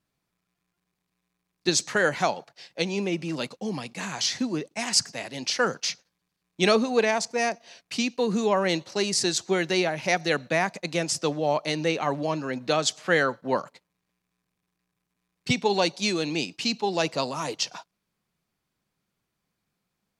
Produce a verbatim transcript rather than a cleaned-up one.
Does prayer help? And you may be like, oh my gosh, who would ask that in church? You know who would ask that? People who are in places where they are, have their back against the wall and they are wondering, does prayer work? People like you and me, people like Elijah.